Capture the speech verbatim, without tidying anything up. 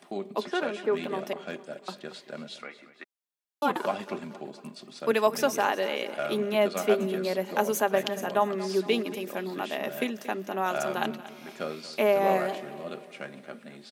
Och så runt fjorton någonting. Och det var också så här, inget tving, inget, alltså så här, verkligen så här, de gjorde ingenting förrän hon hade fyllt femton och allt sånt där. Eh,